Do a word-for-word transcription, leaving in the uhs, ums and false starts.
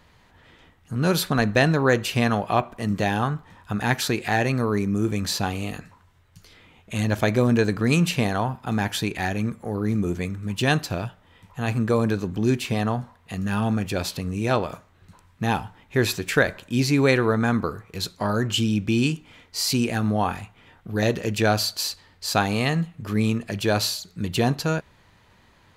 You'll notice when I bend the red channel up and down, I'm actually adding or removing cyan. And if I go into the green channel, I'm actually adding or removing magenta. And I can go into the blue channel, and now I'm adjusting the yellow. Now, here's the trick. Easy way to remember is R G B C M Y. Red adjusts cyan, green adjusts magenta.